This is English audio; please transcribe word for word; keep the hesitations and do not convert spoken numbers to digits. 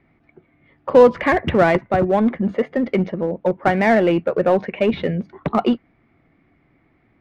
Chords characterized by one consistent interval, or primarily but with altercations, are equal.